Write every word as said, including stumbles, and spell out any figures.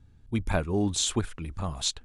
We paddled swiftly past.